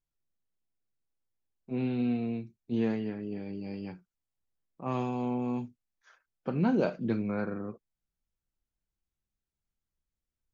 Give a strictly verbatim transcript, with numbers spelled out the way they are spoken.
Mmm, iya iya iya iya iya. Eee, pernah nggak denger